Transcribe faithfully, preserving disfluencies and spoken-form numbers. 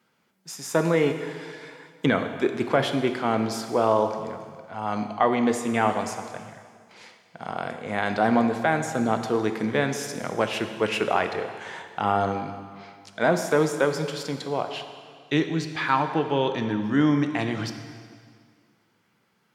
So suddenly, you know, the, the question becomes, well, you know, um, are we missing out on something here? Uh, and I'm on the fence. I'm not totally convinced. You know, what should what should I do? Um, and that was that was that was interesting to watch. It was palpable in the room, and it was